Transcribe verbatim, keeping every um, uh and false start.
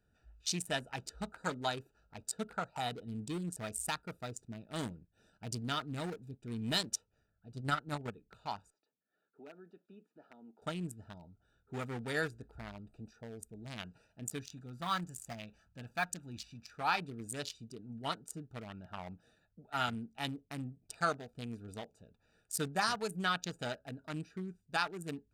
She says, I took her life, I took her head, and in doing so I sacrificed my own. I did not know what victory meant. I did not know what it cost. Whoever defeats the helm claims the helm. Whoever wears the crown controls the land. And so she goes on to say that effectively she tried to resist. She didn't want to put on the helm, um, and, and terrible things resulted. So that was not just a, an untruth. That was an